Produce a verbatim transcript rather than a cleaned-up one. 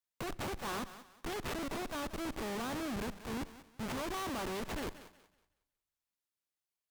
તે છતાં તે શુદ્ધતાથી જોવાની વૃત્તિ જોવા મળે છે.